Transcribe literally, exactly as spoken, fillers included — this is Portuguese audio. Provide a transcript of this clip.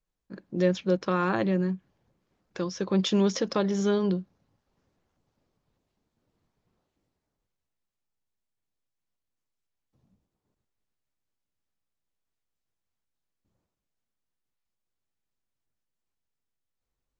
dentro da tua área, né? Então você continua se atualizando.